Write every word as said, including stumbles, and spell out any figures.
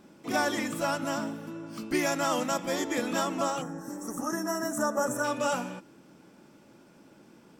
Kali sana, pia naona pay bill number sufuri nane saba saba.